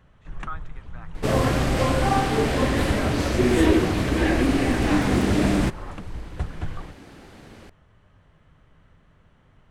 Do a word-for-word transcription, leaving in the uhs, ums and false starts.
Trying to get back.